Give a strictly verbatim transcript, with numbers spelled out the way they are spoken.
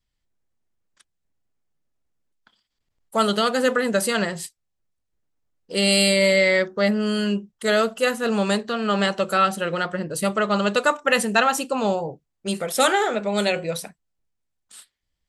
Cuando tengo que hacer presentaciones, eh, pues mm, creo que hasta el momento no me ha tocado hacer alguna presentación, pero cuando me toca presentarme así como mi persona, me pongo nerviosa.